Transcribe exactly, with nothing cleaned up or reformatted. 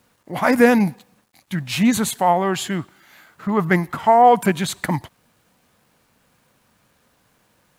Why then do Jesus followers who, who have been called to just completely